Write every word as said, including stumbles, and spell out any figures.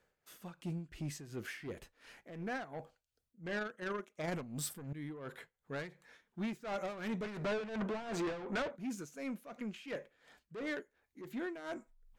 fucking pieces of shit. And now, Mayor Eric Adams from New York, right? We thought, oh, anybody's better than de Blasio. Nope, he's the same fucking shit. They're, if you're not